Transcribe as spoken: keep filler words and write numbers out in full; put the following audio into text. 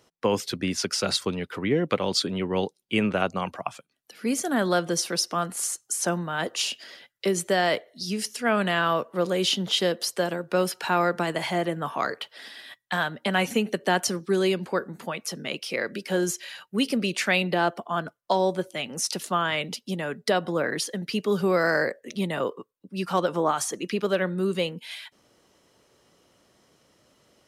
both to be successful in your career, but also in your role in that nonprofit. The reason I love this response so much is that you've thrown out relationships that are both powered by the head and the heart. Um, and I think that that's a really important point to make here, because we can be trained up on all the things to find, you know, doublers and people who are, you know, you call it velocity, people that are moving